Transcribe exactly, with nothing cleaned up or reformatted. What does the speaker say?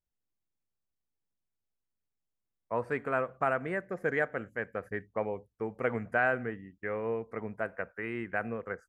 Oh, sí, claro. Para mí esto sería perfecto, así como tú preguntarme y yo preguntarte a ti, dando